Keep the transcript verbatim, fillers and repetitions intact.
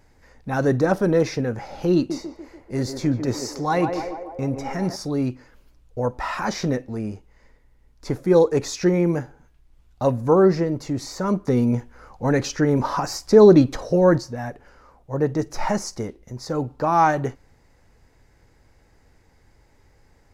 Now, the definition of hate is to dislike intensely or passionately, to feel extreme aversion to something or an extreme hostility towards that, or to detest it. And so God